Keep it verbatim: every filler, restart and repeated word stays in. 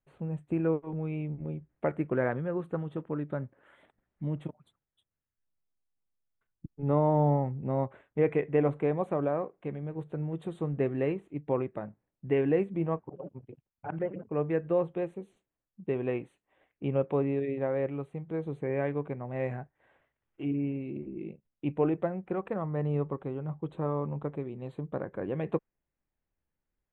un estilo muy, muy particular. A mí me gusta mucho Polipan, mucho, mucho. No, no. Mira que de los que hemos hablado, que a mí me gustan mucho son The Blaze y Polipan. The Blaze vino a Colombia. Han venido a Colombia dos veces The Blaze y no he podido ir a verlo. Siempre sucede algo que no me deja. Y, y Polipan creo que no han venido porque yo no he escuchado nunca que viniesen para acá. Ya me tocó.